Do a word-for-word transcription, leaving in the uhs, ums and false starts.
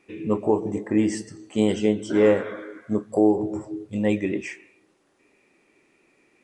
no corpo de Cristo, quem a gente é no corpo e na igreja.